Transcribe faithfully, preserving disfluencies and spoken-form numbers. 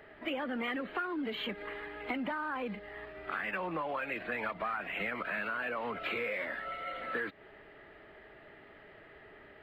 The other man who found the ship and died. I don't know anything about him, and I don't care. There's